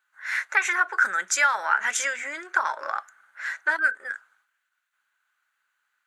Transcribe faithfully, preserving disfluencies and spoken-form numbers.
但是他不可能叫啊，他这就晕倒了。那那